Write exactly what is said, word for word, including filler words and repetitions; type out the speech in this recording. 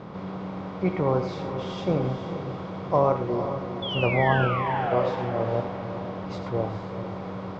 It was seen early in the morning, rushing over stone.